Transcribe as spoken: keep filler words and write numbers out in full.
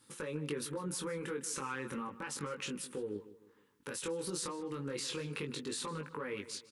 thing gives one swing to its scythe and our best merchants fall. Their stores are sold and they slink into dishonoured graves.